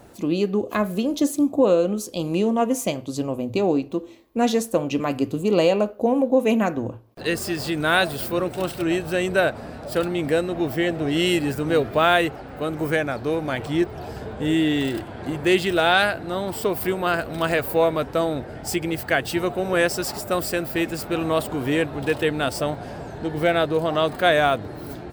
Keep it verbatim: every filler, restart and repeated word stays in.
construído há vinte e cinco anos, em mil novecentos e noventa e oito, na gestão de Maguito Vilela como governador. Esses ginásios foram construídos ainda, se eu não me engano, no governo do Íris, do meu pai, quando governador, Maguito, e, e desde lá não sofreu uma, uma reforma tão significativa como essas que estão sendo feitas pelo nosso governo, por determinação do governador Ronaldo Caiado.